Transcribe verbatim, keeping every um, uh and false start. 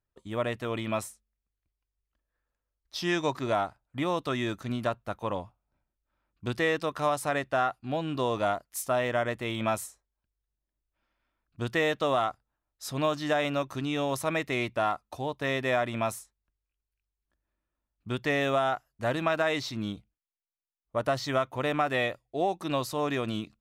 言われております。中国が遼という国だった頃、武帝と交わされた問答が伝えられています。武帝とはその時代の国を治めていた皇帝であります。武帝は達磨大師に、私はこれまで多くの僧侶に